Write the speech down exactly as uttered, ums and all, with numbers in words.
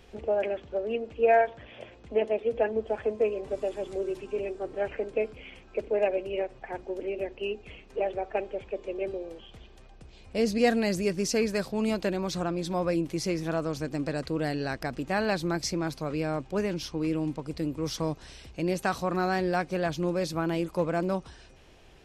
en todas las provincias, necesitan mucha gente y entonces es muy difícil encontrar gente que pueda venir a, a cubrir aquí las vacantes que tenemos. Es viernes dieciséis de junio, tenemos ahora mismo veintiséis grados de temperatura en la capital. Las máximas todavía pueden subir un poquito incluso en esta jornada en la que las nubes van a ir cobrando